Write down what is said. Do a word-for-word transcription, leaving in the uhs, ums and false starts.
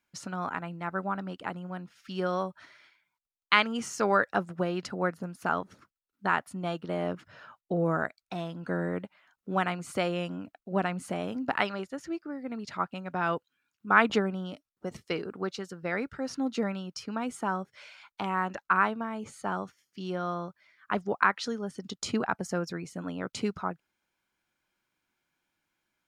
personal, and I never want to make anyone feel any sort of way towards themselves that's negative or angered when I'm saying what I'm saying. But anyways, this week we're going to be talking about my journey with food, which is a very personal journey to myself. And I myself feel I've actually listened to two episodes recently, or two podcasts